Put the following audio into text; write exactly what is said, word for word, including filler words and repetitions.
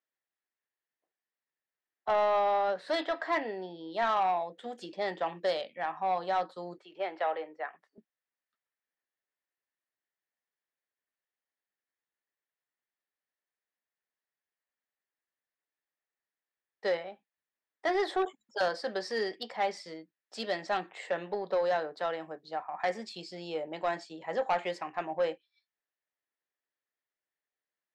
呃，所以就看你要租几天的装备，然后要租几天的教练这样子。对，但是初学者是不是一开始基本上全部都要有教练会比较好？还是其实也没关系？还是滑雪场他们会